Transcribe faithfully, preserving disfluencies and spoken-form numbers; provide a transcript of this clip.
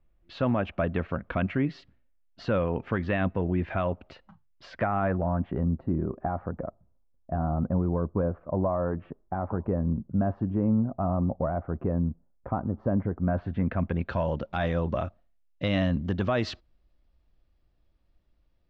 so much by different countries. So, for example, we've helped Sky launch into Africa, um, and we work with a large African messaging um, or African continent-centric messaging company called Ioba. And the device